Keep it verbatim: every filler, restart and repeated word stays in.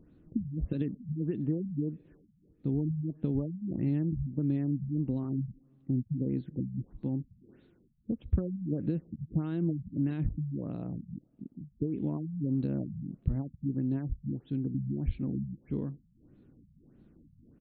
That it, it did give the woman at the well and the man being blind in today's gospel. Let's pray that this time of national uh, statewide and uh, perhaps even national, soon to be national, I'm sure.